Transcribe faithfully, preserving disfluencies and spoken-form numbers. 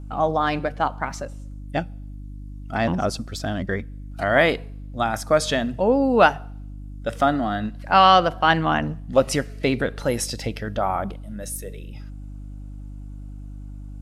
aligned with thought process. Yeah, I a thousand percent agree. All right, last question. Oh, the fun one. Oh, the fun one. What's your favorite place to take your dog in the city?